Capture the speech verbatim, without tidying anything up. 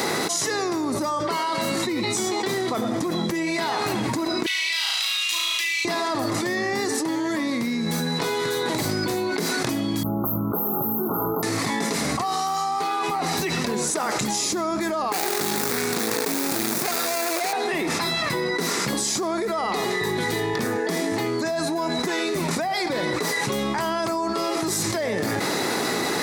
Shoes on my feet, but put me out, put me out, put me out of misery. All my sickness, I can shrug it off. Shrug it off. There's one thing, baby, I don't understand.